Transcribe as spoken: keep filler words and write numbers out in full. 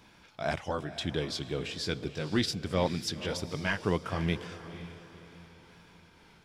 at Harvard two days ago. She said that the recent development suggests that the macroeconomy